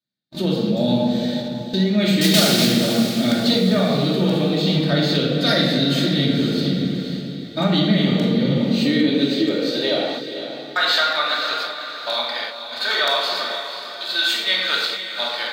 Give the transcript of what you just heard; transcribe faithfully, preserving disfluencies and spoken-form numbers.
做什么？是因为学校里面呃建教合作中心开设在职训练课程，然后里面有有学员的基本资料和相关的课程。OK， 所以哦是什么？就是训练课程。OK。